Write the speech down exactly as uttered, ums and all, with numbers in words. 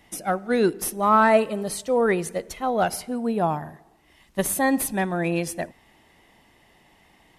Our roots lie in the stories that tell us who we are, the sense memories that